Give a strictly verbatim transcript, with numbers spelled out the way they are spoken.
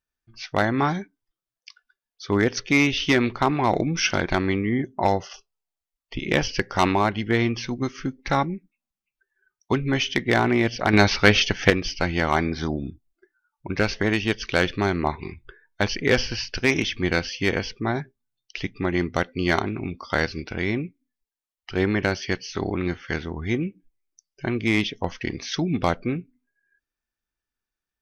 Zweimal. So, jetzt gehe ich hier im Kamera-Umschalter-Menü auf die erste Kamera, die wir hinzugefügt haben, und möchte gerne jetzt an das rechte Fenster hier ranzoomen. Und das werde ich jetzt gleich mal machen. Als erstes drehe ich mir das hier erstmal, klicke mal den Button hier an, umkreisen, drehen, drehe mir das jetzt so ungefähr so hin, dann gehe ich auf den Zoom-Button